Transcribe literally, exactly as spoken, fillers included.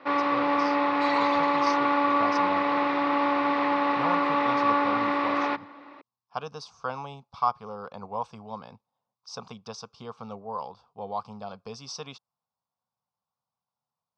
No one could answer the burning question. How did this friendly, popular, and wealthy woman simply disappear from the world while walking down a busy city street?